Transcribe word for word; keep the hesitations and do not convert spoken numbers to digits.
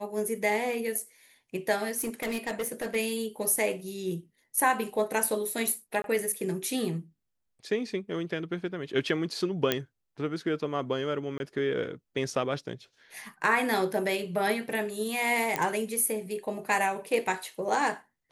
algumas ideias. Então, eu sinto que a minha cabeça também consegue, sabe, encontrar soluções para coisas que não tinham. Sim, sim, eu entendo perfeitamente. Eu tinha muito isso no banho. Toda vez que eu ia tomar banho, era o momento que eu ia pensar bastante. Ai, não, também banho para mim é, além de servir como karaokê particular.